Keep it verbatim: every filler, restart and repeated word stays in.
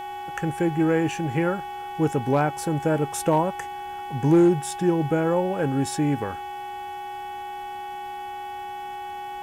configuration here with a black synthetic stock, blued steel barrel and receiver.